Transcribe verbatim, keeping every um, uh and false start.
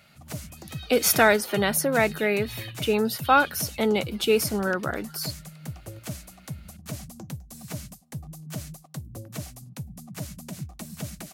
It stars Vanessa Redgrave, James Fox, and Jason Robards.